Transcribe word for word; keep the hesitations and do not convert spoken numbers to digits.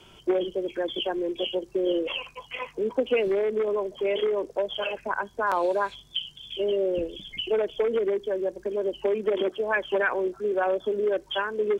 fuerte prácticamente porque dice que Delio, Don Kerry, o sea, hasta, hasta ahora eh, no le doy derecho a ella porque no le doy derecho a fuera o privado su libertad. Y yo